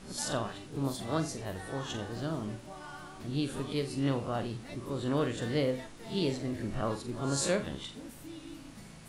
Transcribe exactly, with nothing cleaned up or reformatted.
The Star, who must once have had a fortune of his own, and he forgives nobody, because in order to live, he has been compelled to become a servant.